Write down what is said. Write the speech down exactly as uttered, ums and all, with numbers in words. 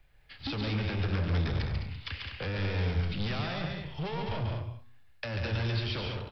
som en af dem, der bliver meldt ind. Øh, jeg håber, at den er lidt så sjov.